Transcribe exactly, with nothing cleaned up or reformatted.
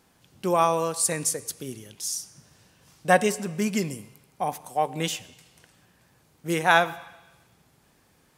to our sense experience. That is the beginning of cognition. We have